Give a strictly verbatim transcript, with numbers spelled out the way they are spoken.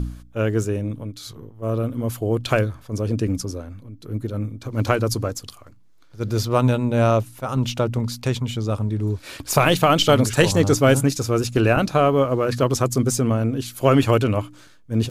äh, gesehen und war dann immer froh, Teil von solchen Dingen zu sein und irgendwie dann meinen Teil dazu beizutragen. Also das waren dann ja veranstaltungstechnische Sachen, die du... Das war eigentlich Veranstaltungstechnik, das war jetzt nicht das, was ich gelernt habe, aber ich glaube, das hat so ein bisschen mein... Ich freue mich heute noch, wenn ich